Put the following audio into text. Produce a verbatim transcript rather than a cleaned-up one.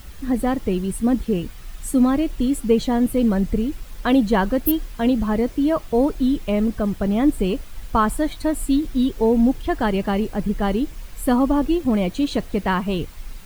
हजार तेवीस मध्ये सुमारे तीस देशांचे मंत्री आणि जागतिक आणि भारतीय ओ ई एम कंपन्यांचे पासष्ट सी ई ओ मुख्य कार्यकारी अधिकारी सहभागी होण्याची शक्यता आहे.